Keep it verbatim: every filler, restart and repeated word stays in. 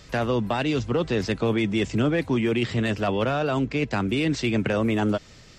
dado varios brotes de COVID diecinueve cuyo origen es laboral, aunque también siguen predominando